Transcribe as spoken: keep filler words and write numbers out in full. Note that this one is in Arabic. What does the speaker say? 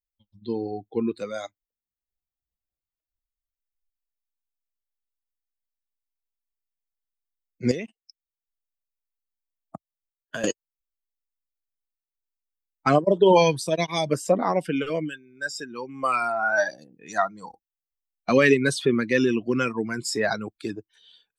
برضه كله تمام. ليه؟ أي- انا برضو بصراحه، بس انا اعرف اللي هو من الناس اللي هم يعني اوائل الناس في مجال الغنى الرومانسي يعني وكده.